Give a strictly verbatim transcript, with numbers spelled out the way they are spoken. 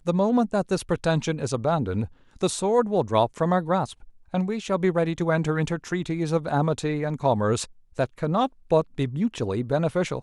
The moment that this pretension is abandoned, the sword will drop from our grasp, and we shall be ready to enter into treaties of amity and commerce that cannot but be mutually beneficial.